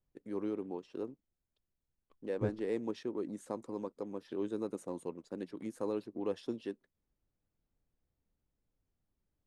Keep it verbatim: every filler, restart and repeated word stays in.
yoruyorum o açıdan. Yani bence en başı bu insan tanımaktan başlıyor. O yüzden de sana sordum. Sen de çok insanlara çok uğraştığın için